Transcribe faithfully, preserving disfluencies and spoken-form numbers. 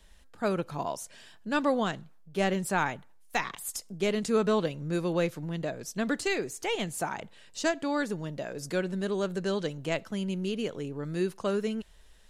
protocols. Number one, get inside. Fast. Get into a building. Move away from windows. Number two, stay inside. Shut doors and windows. Go to the middle of the building. Get clean immediately. Remove clothing